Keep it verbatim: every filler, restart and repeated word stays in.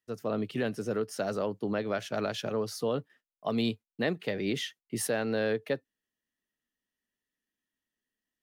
valami kilencezer-ötszáz autó megvásárlásáról szól, ami nem kevés, hiszen